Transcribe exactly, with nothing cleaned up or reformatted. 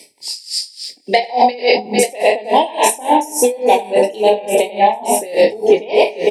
Ben, on met certainement l'accent sur l'expérience au Québec,